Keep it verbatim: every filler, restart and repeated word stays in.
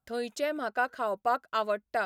थंयचें म्हाका खावपाक आवडटा.